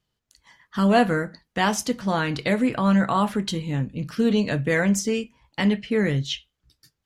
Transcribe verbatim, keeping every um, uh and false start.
However, Bast declined every honour offered to him, including a baronetcy and a peerage.